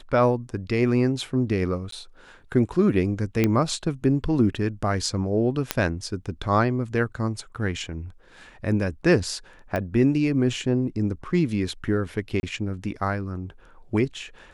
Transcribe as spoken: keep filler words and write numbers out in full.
expelled the Delians from Delos, concluding that they must have been polluted by some old offense at the time of their consecration, and that this had been the omission in the previous purification of the island, which,